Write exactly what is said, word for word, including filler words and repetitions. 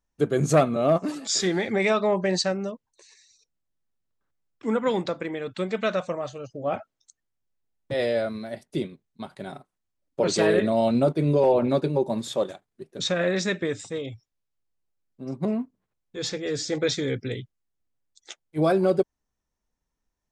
Estoy pensando, ¿no? Sí, me, me he quedado como pensando. Una pregunta primero, ¿tú en qué plataforma sueles jugar? Em, Steam, más que nada. O sea, Porque eres, no, no tengo, no tengo consola, o ¿viste? sea, eres de P C. Ujú. Yo sé que siempre he sido de Play. Igual no te